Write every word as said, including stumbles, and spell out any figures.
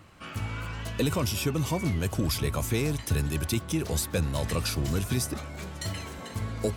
Eller kanskje København med koselige kaféer, trendy butikker og spennende attraksjoner frister?